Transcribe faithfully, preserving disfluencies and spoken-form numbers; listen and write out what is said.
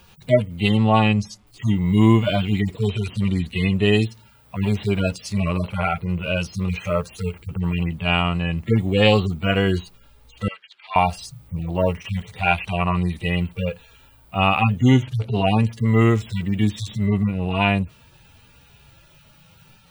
expect game lines to move as we get closer to some of these game days. Obviously, that's, you know, that's what happens as some of the sharps start to put their money down and big whales of bettors start to cost, you know, large chunks of cash down on these games. But uh, I do expect the lines to move, so if you do see some movement in the lines,